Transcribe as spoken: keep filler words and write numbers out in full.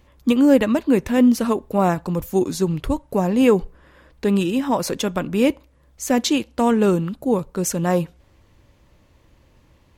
những người đã mất người thân do hậu quả của một vụ dùng thuốc quá liều. Tôi nghĩ họ sẽ cho bạn biết giá trị to lớn của cơ sở này.